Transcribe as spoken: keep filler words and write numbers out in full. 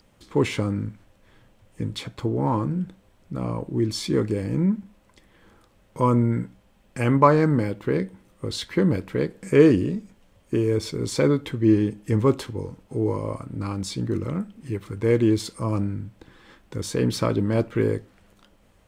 portion in chapter one. Now we'll see again. On m by m metric, a square metric, A is said to be invertible or non-singular if that is on the same size metric